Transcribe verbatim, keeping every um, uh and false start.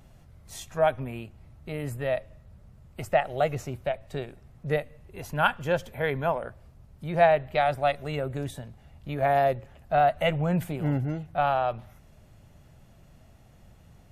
struck me is that it's that legacy effect too. That it's not just Harry Miller. You had guys like Leo Goosen. You had uh, Ed Winfield. Mm-hmm. um,